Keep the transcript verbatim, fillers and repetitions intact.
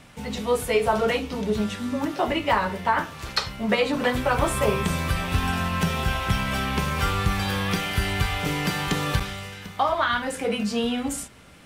de vocês, adorei tudo, gente. Muito obrigada, tá? Um beijo grande pra vocês. Olá, meus queridinhos.